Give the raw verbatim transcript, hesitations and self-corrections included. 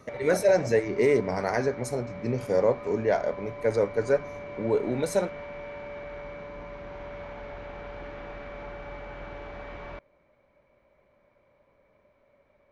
يعني مثلا زي ايه؟ ما انا عايزك مثلا تديني خيارات، تقول لي اغنيه كذا وكذا، و... ومثلا.